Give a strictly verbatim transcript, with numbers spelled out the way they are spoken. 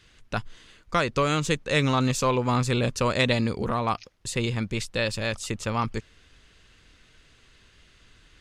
Että kai toi on sitten Englannissa ollut vaan silleen, että se on edennyt uralla siihen pisteeseen, että sitten se vaan pystyy.